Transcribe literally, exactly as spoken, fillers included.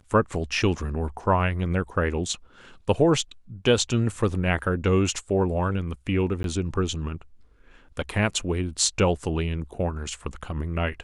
fretful children were crying in their cradles. The horse destined for the knacker dozed forlorn in the field of his imprisonment. The cats waited stealthily in corners for the coming night.